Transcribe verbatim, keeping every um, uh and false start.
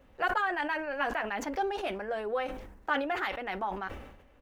แล้วตอนนั้นหลังจากนั้นฉันก็ไม่เห็นมันเลยเว้ยตอนนี้มันหายไปไหนบอกมา